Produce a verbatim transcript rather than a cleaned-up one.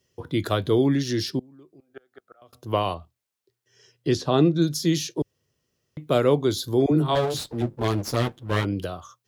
auch die katholische Schule untergebracht war. Es handelt sich um ein barockes Wohnhaus mit Mansardwalmdach.